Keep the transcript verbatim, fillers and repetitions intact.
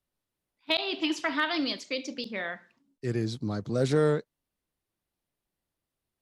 Hey, thanks for having me. It's great to be here. It is my pleasure.